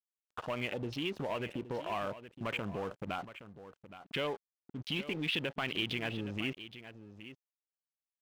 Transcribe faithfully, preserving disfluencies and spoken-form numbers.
calling it a disease, while other people are much on board for that. Joe, do you think we should define aging as a disease?